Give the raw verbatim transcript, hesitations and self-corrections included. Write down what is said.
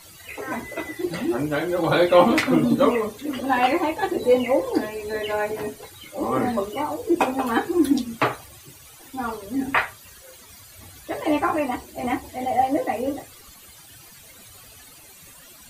Anh thấy nó phải có đúng luôn. Này thấy có thịt tiên uống rồi rồi rồi. Uống mừng có uống thịt tiên không mà. Ngon vậy hả? Cái này có đây nè, đây nè, đây này, đây nước này nước này.